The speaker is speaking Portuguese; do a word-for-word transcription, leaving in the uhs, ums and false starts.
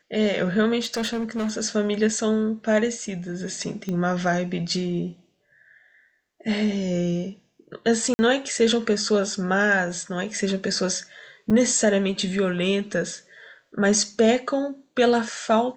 É, eu realmente tô achando que nossas famílias são parecidas, assim, tem uma vibe de. É, assim, não é que sejam pessoas más, não é que sejam pessoas necessariamente violentas, mas pecam pela falta